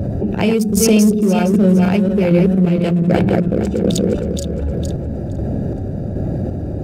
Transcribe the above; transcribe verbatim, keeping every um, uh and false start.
I use the same Q R code I created for my Democrat posters.